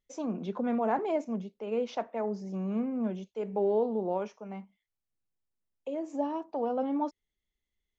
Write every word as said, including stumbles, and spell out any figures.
Assim, de comemorar mesmo, de ter chapéuzinho, de ter bolo, lógico, né? Exato, ela me mostrou.